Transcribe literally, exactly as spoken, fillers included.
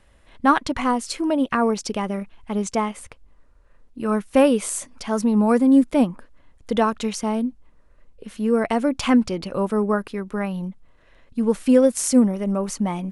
not to pass too many hours together at his desk. "Your face tells me more than you think," the doctor said. "If you are ever tempted to overwork your brain, you will feel it sooner than most men.